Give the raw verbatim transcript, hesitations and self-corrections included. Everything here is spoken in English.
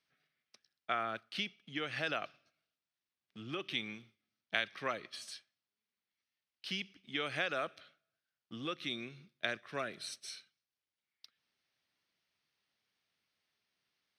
Uh, keep your head up, looking at Christ. Keep your head up, looking at Christ.